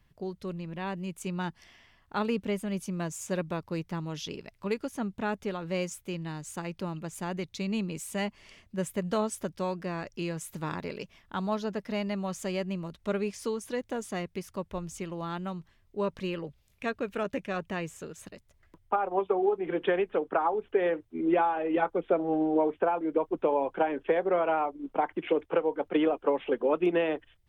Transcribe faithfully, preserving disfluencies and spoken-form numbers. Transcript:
kulturnim radnicima, ali i predstavnicima Srba koji tamo žive. Koliko sam pratila vesti na sajtu ambasade, čini mi se da ste dosta toga i ostvarili. A možda da krenemo sa jednim od prvih susreta sa episkopom Siluanom u aprilu. Kako je protekao taj susret? Par možda uvodnih rečenica, u pravu ste. Ja, jako sam u Australiju doputovao krajem februara, praktično od prvog aprila prošle godine.